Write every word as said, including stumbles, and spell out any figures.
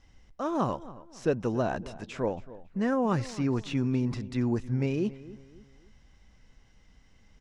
"Oh," said the lad to the troll, "now I see what you mean to do with me."